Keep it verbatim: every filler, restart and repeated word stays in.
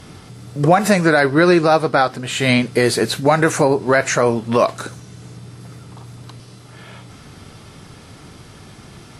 One thing that I really love about the machine is its wonderful retro look.